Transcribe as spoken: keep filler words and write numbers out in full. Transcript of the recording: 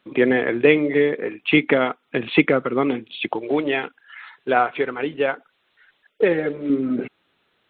Tiene el dengue, el Zika, el Zika, perdón, el chikungunya, la fiebre amarilla. Eh,